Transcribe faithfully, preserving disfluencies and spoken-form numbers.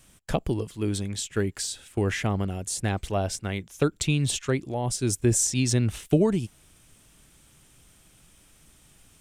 couple of losing streaks for Chaminade snapped last night. thirteen straight losses this season, forty